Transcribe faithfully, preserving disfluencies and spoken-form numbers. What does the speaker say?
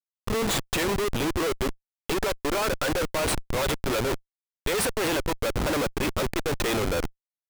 చెంబు link road ఇంకా Virar under pass ప్రాజెక్టులను దేశ ప్రజలకు ప్రధానమంత్రి అంకితం చేయనున్నారు.